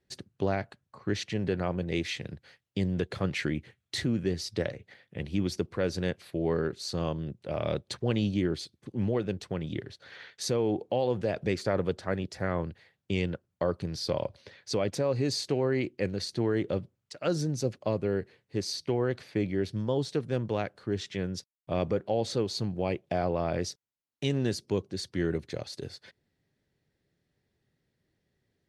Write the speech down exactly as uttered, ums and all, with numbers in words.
Black Christian denomination in the country to this day. And he was the president for some uh, twenty years, more than twenty years. So all of that based out of a tiny town in Arkansas. So I tell his story and the story of dozens of other historic figures, most of them Black Christians, uh, but also some white allies in this book, The Spirit of Justice.